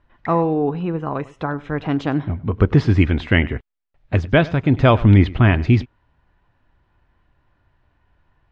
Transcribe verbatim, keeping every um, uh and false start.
Oh, he was always starved for attention. No, but, but this is even stranger. As best I can tell from these plans, he's...